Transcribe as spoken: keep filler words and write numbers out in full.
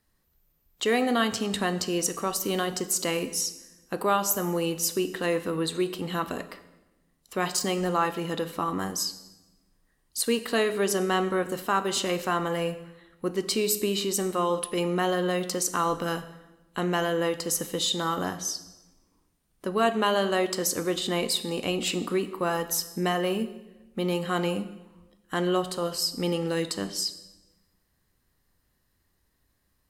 During the nineteen twenties, across the United States, a grassland weed, sweet clover, was wreaking havoc, threatening the livelihood of farmers. Sweet clover is a member of the Fabaceae family, with the two species involved being Melolotus alba and Melolotus officinalis. The word Melolotus originates from the ancient Greek words meli, meaning honey, and lotos, meaning lotus.